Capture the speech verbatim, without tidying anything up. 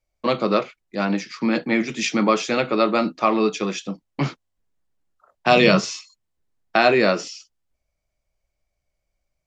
Ona kadar yani şu me- mevcut işime başlayana kadar ben tarlada çalıştım. Her yaz. Her yaz.